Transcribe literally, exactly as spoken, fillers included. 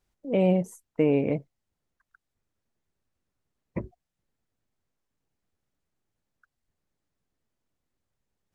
Este,